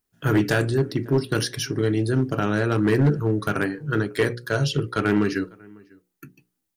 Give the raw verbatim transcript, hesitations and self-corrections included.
Habitatge tipus dels que s'organitzen paral·lelament a un carrer, en aquest cas el carrer Major.